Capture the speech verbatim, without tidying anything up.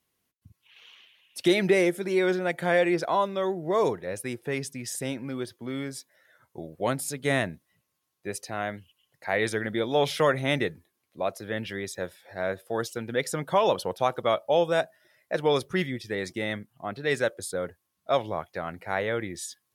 It's game day for the Arizona Coyotes on the road as they face the Saint Louis Blues once again. This time, the Coyotes are going to be a little short-handed. Lots of injuries have, have forced them to make some call-ups. We'll talk about all that as well as preview today's game on today's episode of Locked On Coyotes.